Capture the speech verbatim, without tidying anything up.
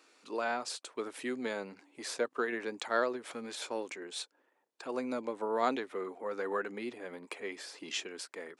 Last, with a few men, he separated entirely from his soldiers, telling them of a rendezvous where they were to meet him in case he should escape.